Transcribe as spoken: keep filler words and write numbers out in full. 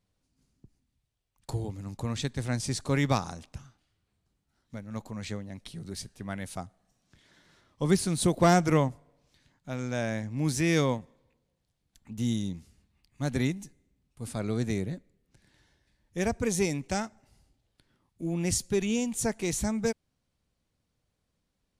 Come, non conoscete Francisco Ribalta? Beh, non lo conoscevo neanch'io due settimane fa. Ho visto un suo quadro al museo di Madrid, puoi farlo vedere, e rappresenta un'esperienza che San Bernardo